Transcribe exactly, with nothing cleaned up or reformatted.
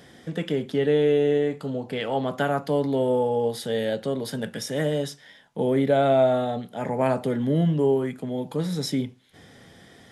Gente que quiere como que o matar a todos los eh, a todos los N P Cs o ir a, a robar a todo el mundo y como cosas así.